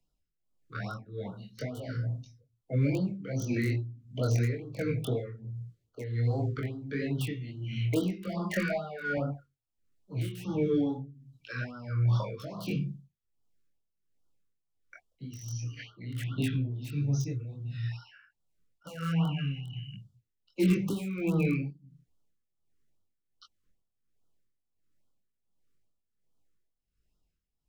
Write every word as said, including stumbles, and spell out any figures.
Ah, boa. Então já é. Um brasileiro, brasileiro cantor ganhou o prêmio da M T V. Ele toca o ritmo ah, rock. Isso, ritmo, ritmo, ritmo você errou. Ah, ele tem um.